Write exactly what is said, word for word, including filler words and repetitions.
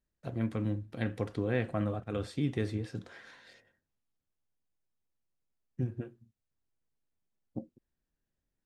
También por el portugués, cuando vas a los sitios y eso. Ujú.